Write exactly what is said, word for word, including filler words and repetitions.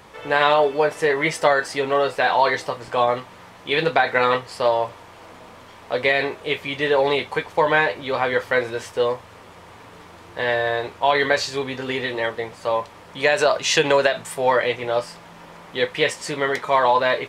Now once it restarts, you'll notice that all your stuff is gone, even the background. So again, if you did only a quick format, you'll have your friends list still, and all your messages will be deleted and everything. So you guys should know that before anything else. Your P S two memory card, all that. If